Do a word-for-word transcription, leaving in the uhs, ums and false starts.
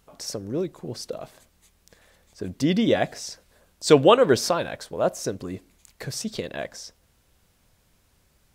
some really cool stuff. So d dx, so one over sine x, well, that's simply cosecant x.